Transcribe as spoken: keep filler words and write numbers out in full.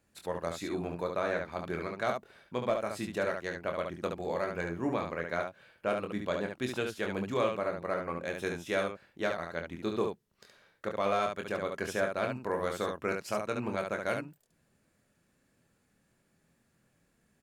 Transportasi umum kota yang hampir lengkap membatasi jarak yang dapat ditempuh orang dari rumah mereka, dan lebih banyak bisnis yang menjual barang-barang non-esensial yang akan ditutup. Kepala Pejabat Kesehatan Profesor Brett Sutton mengatakan,